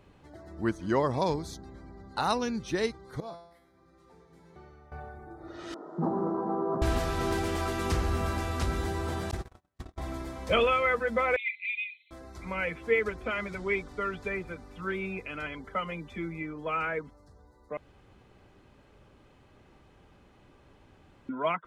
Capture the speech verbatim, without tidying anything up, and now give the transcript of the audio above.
with your host, Alan J. Cook. Hello, everybody. My favorite time of the week, Thursdays at three, and I am coming to you live from Rock